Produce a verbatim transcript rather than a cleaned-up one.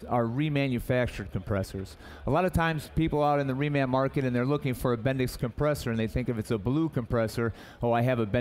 are remanufactured compressors. A lot of times people out in the reman market and they're looking for a Bendix compressor and they think if it's a blue compressor, oh, I have a Bendix